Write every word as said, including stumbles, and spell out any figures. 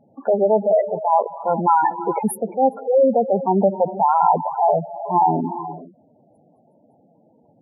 talk a little bit about Vermont, because the book really does a wonderful job of um,